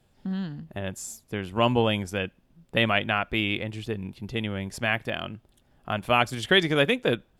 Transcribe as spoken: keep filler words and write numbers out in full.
Mm. And it's there's rumblings that they might not be interested in continuing SmackDown on Fox, which is crazy because I think that